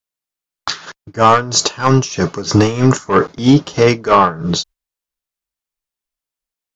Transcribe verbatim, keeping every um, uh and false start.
Garnes Township was named for E. K. Garnes.